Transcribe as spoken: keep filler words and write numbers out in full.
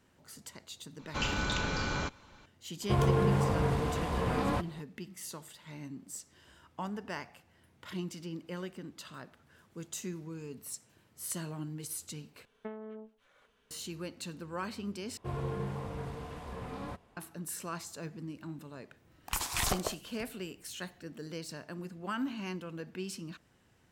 box attached to the back. She gently picked it up and turned it over in her big soft hands. On the back, painted in elegant type, were two words, Salon Mystique. She went to the writing desk and sliced open the envelope. Then she carefully extracted the letter and with one hand on a beating